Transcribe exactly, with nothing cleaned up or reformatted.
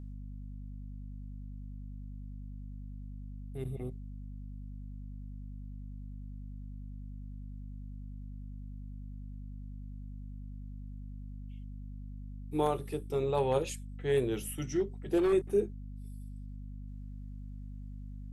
Hı hı. Marketten lavaş, peynir, sucuk. Bir de neydi?